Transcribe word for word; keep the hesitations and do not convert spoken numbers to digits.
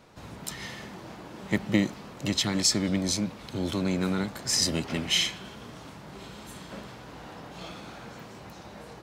Hep bir geçerli sebebinizin olduğuna inanarak sizi beklemiş.